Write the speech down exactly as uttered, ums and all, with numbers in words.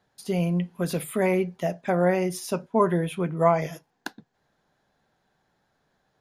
Goldstein was afraid that Peres' supporters would riot.